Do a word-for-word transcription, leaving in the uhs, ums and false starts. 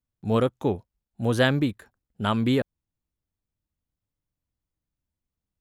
Morocco, Mozambique, Namibia